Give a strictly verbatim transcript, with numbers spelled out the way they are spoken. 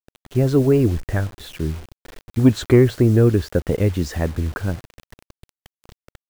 He has a way with tapestry. You would scarcely notice that the edges had been cut.